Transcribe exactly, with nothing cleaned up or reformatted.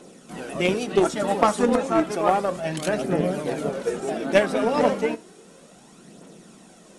They need to facilitate a lot of investment. There's a lot of things.